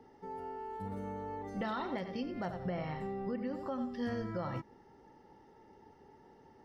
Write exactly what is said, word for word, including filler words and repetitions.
Đó là tiếng bập bẹ của đứa con thơ gọi